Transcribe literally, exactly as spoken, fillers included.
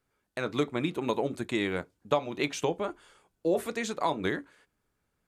en het lukt me niet om dat om te keren, dan moet ik stoppen. Of het is het ander.